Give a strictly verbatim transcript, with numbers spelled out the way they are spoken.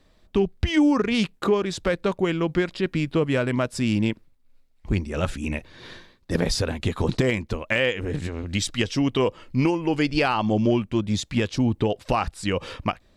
più ricco rispetto a quello percepito a Viale Mazzini. Quindi alla fine deve essere anche contento, eh? Dispiaciuto non lo vediamo molto dispiaciuto Fazio, ma